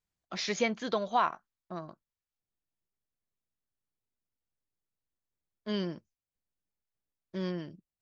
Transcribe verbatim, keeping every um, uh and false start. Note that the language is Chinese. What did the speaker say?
呃实现自动化。嗯嗯嗯。